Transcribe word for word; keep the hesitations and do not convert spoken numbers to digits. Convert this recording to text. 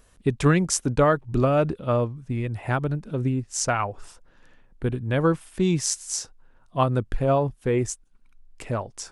It drinks the dark blood of the inhabitant of the south, but it never feasts on the pale-faced Celt.